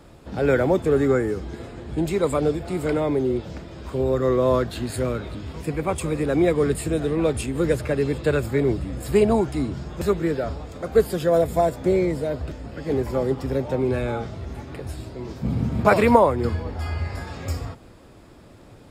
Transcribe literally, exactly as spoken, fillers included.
Allora, mo te lo dico io. In giro fanno tutti i fenomeni con orologi, sordi. Se vi faccio vedere la mia collezione di orologi, voi cascate per terra svenuti. Svenuti! La sobrietà. Ma questo ci vado a fare spesa. Ma che ne so, venti trenta mila euro. Cazzo. Patrimonio.